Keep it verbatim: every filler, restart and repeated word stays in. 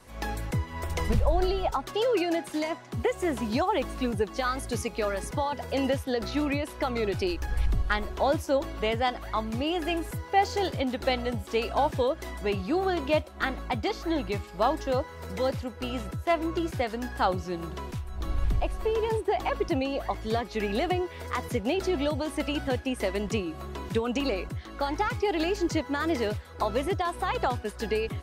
With only a few units left, this is your exclusive chance to secure a spot in this luxurious community. And also, there's an amazing special Independence Day offer where you will get an additional gift voucher worth rupees seventy-seven thousand. Experience the epitome of luxury living at Signature Global City thirty-seven D. Don't delay. Contact your relationship manager or visit our site office today